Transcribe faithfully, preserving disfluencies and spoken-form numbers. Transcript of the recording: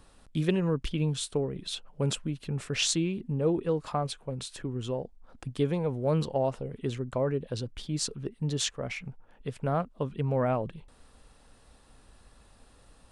Even in repeating stories, whence we can foresee no ill consequence to result, the giving of one's author is regarded as a piece of indiscretion, if not of immorality.